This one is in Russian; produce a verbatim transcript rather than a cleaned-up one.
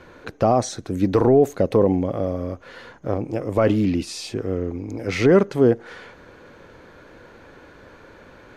Таз – это ведро, в котором э, э, варились э, жертвы.